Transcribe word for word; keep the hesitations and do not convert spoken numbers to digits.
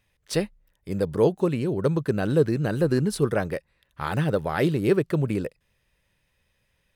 ச்சே! இந்த ப்ரோக்கோலிய உடம்புக்கு நல்லது நல்லதுன்னு சொல்றாங்க, ஆனா அத வாயிலயே வைக்க முடியல.